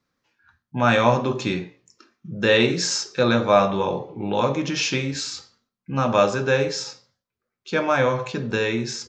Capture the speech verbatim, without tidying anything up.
maior do que dez elevado ao log de x na base dez, que é maior que dez